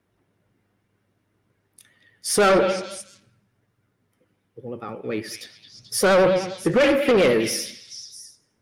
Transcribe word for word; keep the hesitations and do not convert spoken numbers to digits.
So, all about waste. So the great thing is,